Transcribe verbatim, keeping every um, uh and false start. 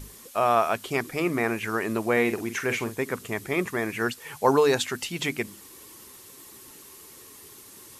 uh, a campaign manager in the way that we traditionally think of campaign managers, or really a strategic